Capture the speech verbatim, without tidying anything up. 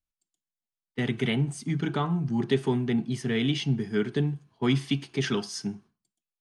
Der Grenzübergang wurde von den israelischen Behörden häufig geschlossen.